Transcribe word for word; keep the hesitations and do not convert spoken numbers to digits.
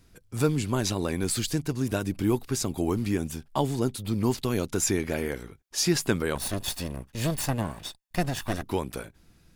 Vamos mais além na sustentabilidade e preocupação com o ambiente ao volante do novo Toyota C H R. Se esse também é o seu destino, junte-se a nós. Cada escolha conta.